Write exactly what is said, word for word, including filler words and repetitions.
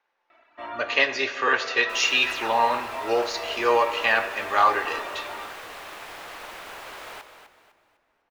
Mackenzie first hit Chief Lone Wolf's Kiowa camp and routed it.